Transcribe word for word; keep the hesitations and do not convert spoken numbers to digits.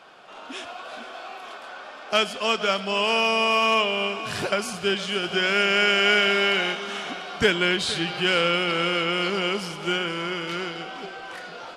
از آدما خسته شده، دلش شکسته.